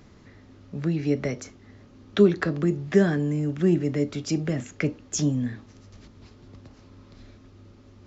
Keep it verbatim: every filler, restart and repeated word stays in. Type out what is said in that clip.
Выведать. Только бы данные выведать у тебя, скотина.